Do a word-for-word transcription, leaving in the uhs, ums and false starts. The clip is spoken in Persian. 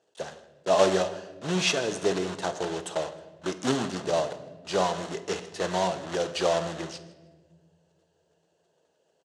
و آیا میشه از دل این تفاوت‌ها به این دیدار جامعه احتمال یا جامعه